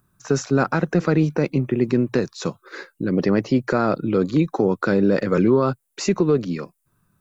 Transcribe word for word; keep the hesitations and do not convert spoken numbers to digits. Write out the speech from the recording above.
Estas la artefarita inteligenteco, la matematika logiko kaj la evolua psikologio.